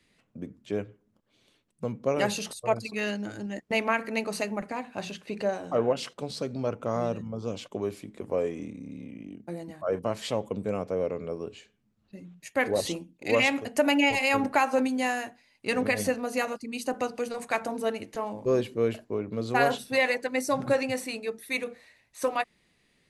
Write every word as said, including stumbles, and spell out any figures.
Digo-te. Não me parece. Achas que o Sporting uh, nem marca, nem consegue marcar? Achas que fica. Ah, eu acho que consegue marcar, mas acho que o Benfica vai, a ganhar? vai, vai fechar o campeonato agora na luz. Sim. Espero eu que acho, sim. É, que também é, é um bocado a minha. Eu não quero ser demasiado otimista para depois não ficar tão desanimado. Tão... Pois, pois, pois. Mas eu acho. A ver, eu também sou um bocadinho assim. Eu prefiro. Sou mais